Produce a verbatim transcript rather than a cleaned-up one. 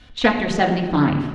Chapter seventy-five.